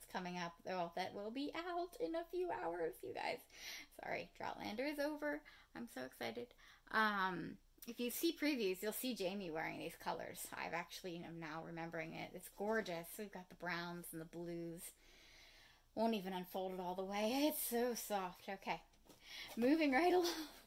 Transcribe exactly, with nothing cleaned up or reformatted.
coming up, well, that will be out in a few hours, you guys. Sorry, Droughtlander is over. I'm so excited. Um, if you see previews, you'll see Jamie wearing these colors. I've actually, you know, now remembering it. It's gorgeous. We've got the browns and the blues. Won't even unfold it all the way. It's so soft. Okay, moving right along.